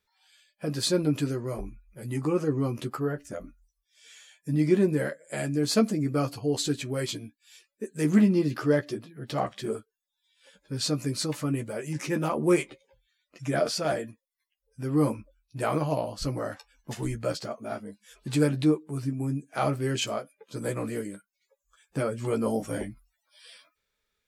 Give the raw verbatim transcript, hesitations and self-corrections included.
and to send them to their room. And you go to their room to correct them. And you get in there, and there's something about the whole situation. They really needed corrected or talked to. There's something so funny about it. You cannot wait to get outside the room, down the hall somewhere, before you bust out laughing. But you got to do it with them out of earshot so they don't hear you. That would ruin the whole thing.